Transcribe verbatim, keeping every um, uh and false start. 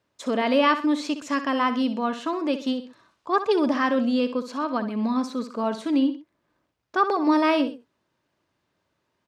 छोराले आफ्नो शिक्षाका लागि वर्षौँदेखि कति उधारो लिएको छ भन्ने महसुस गर्छु नि, तब मलाई